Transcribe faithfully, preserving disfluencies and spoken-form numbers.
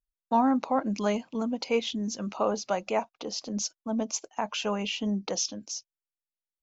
More importantly, limitations imposed by gap distance limits the actuation distance.